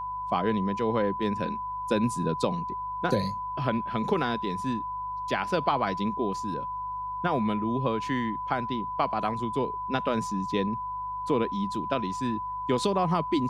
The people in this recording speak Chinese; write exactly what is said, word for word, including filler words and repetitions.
法院里面就会变成争执的重点。那对，很很困难的点是，假设爸爸已经过世了，那我们如何去判定爸爸当初做那段时间做的遗嘱到底是有受到他的病